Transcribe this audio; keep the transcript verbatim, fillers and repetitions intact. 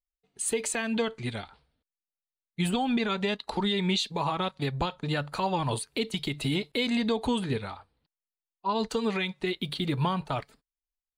seksen dört lira. yüz on bir adet kuru yemiş, baharat ve bakliyat kavanoz etiketi elli dokuz lira. Altın renkte ikili mantar